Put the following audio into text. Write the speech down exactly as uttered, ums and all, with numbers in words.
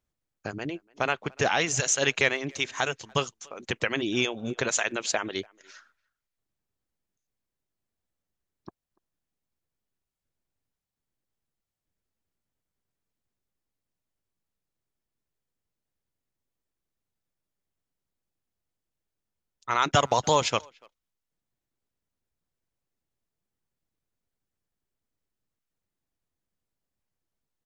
فاهماني؟ فانا كنت عايز اسالك، يعني انت في حاله الضغط انت بتعملي ايه، وممكن اساعد نفسي اعمل ايه؟ انا عندي اربعتاشر.